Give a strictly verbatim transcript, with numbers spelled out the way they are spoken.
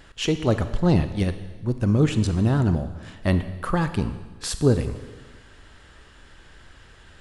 shaped like a plant, yet with the motions of an animal, and cracking, splitting.